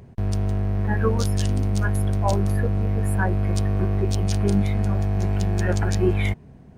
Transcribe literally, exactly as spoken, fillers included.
The rosary must also be recited with the intention of making reparation.